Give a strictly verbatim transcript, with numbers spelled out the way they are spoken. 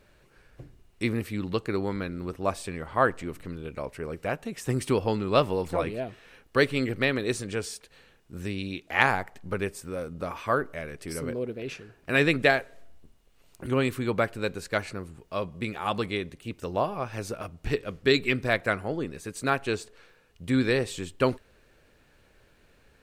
even if you look at a woman with lust in your heart, you have committed adultery. Like, that takes things to a whole new level of, oh, like, yeah. breaking a commandment isn't just the act, but it's the, the heart attitude it's of the it. motivation. And I think that, going, if we go back to that discussion of, of being obligated to keep the law, has a, bit, a big impact on holiness. It's not just do this, just don't.